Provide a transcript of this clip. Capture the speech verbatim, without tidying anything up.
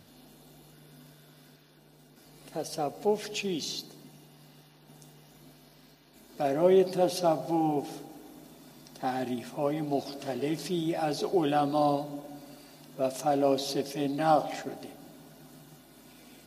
تصوف چیست؟ برای تصوف تعریف‌های مختلفی از علما و فلاسفه نقل شده.